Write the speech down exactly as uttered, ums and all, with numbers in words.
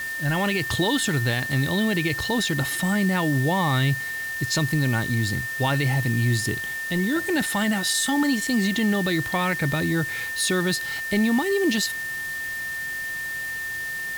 And I want to get closer to that, and the only way to get closer to find out why it's something they're not using, why they haven't used it. And you're going to find out so many things you didn't know about your product, about your service, and you might even just